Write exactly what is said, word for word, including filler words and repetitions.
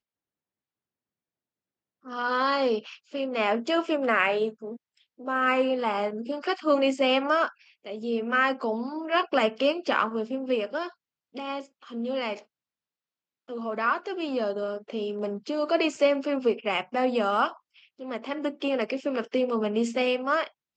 Ôi, phim nào chứ phim này cũng Mai là khuyến khích Hương đi xem á, tại vì Mai cũng rất là kén chọn về phim Việt á. Đa hình như là từ hồi đó tới bây giờ rồi thì mình chưa có đi xem phim Việt rạp bao giờ á. Nhưng mà Thám Tử Kiên là cái phim đầu tiên mà mình đi xem á.